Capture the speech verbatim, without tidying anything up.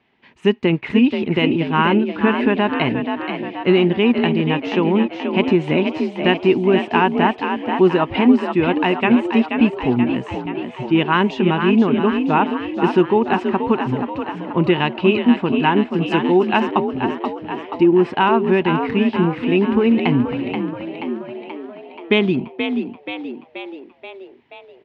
Sitten krig in den Iran kurt för dat en. In en red an die Nation hätte secht, dat die U S A dat, wo sie ob hen stört, all ganz dicht beikommen ist. Die iranische Marine und Luftwaffe ist so gut als kaputt mit. Und die Raketen von Land sind so gut als oblut. Die U S A würde den Krieg nur flink zu ihnen enden. Berlin. Berlin. Berlin. Berlin. Berlin.